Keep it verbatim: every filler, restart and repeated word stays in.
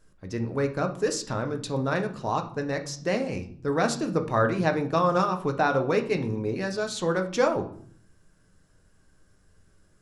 I didn't wake up this time until nine o'clock the next day, the rest of the party having gone off without awakening me as a sort of joke.